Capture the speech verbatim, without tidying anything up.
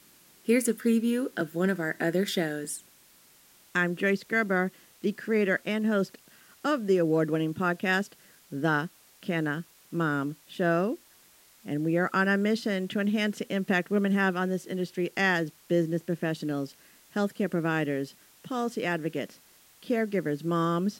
Here's a preview of one of our other shows. I'm Joyce Gerber, the creator and host of the award-winning podcast, The Canna Mom Show. And we are on a mission to enhance the impact women have on this industry as business professionals, healthcare providers, policy advocates, caregivers, moms,